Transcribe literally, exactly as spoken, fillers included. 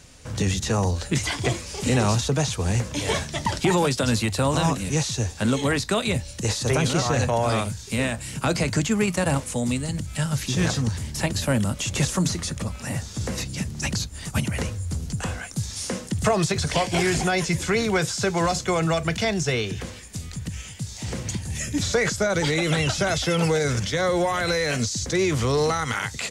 Do as you're told. You know, it's the best way. Yeah. You've always done as you're told, oh, haven't you? Yes, sir. And look where it's got you. Yes, sir. Thank you, sir. Oh, yeah. OK, could you read that out for me, then? Oh, if you Certainly. Have. Thanks very much. Just from six o'clock there. Yeah, thanks. When you're ready. All right. From six o'clock News ninety-three with Sybil Ruscoe and Rod Mackenzie. six thirty, the evening session with Joe Wiley and Steve Lamacq.